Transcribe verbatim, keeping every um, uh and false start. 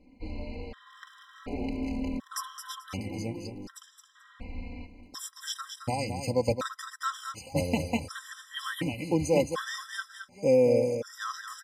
Nein, ich habe aber unser äh,